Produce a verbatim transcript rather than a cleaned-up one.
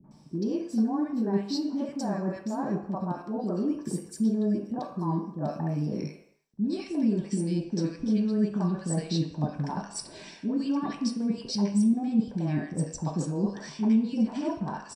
Need some more information, head to our website and pop up all the links at kinderly dot com dot a u. You've been listening to a Kinderly Conversation podcast. We'd like to reach as many parents as possible, and you can help us